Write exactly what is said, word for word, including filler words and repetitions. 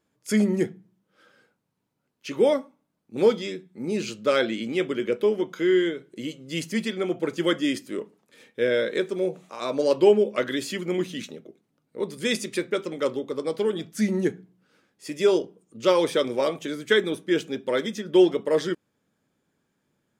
цинь. Чего многие не ждали и не были готовы к действительному противодействию этому молодому агрессивному хищнику. Вот в двести пятьдесят пятом году, когда на троне Цинь сидел Чжао Сянван, чрезвычайно успешный правитель, долго прожив